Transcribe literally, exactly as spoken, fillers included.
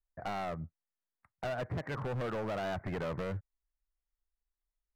um, a, a technical hurdle that I have to get over.